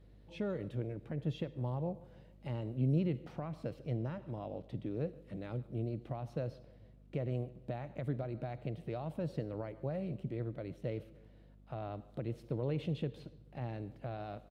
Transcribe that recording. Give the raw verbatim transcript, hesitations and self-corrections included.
into an apprenticeship model, and you needed process in that model to do it, and now you need process getting back everybody back into the office in the right way and keeping everybody safe. Uh, but it's the relationships and uh,